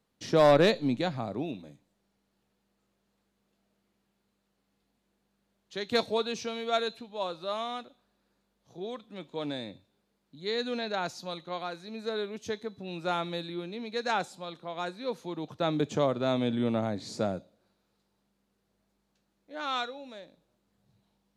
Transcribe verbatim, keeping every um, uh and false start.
شارع میگه حرومه. چه که خودشو میبره تو بازار خورد میکنه، یه دونه دستمال کاغذی میذاره رو چک پونزده میلیونی، میگه دستمال کاغذی رو فروختم به چهارده میلیون و هشتصد. این حرومه.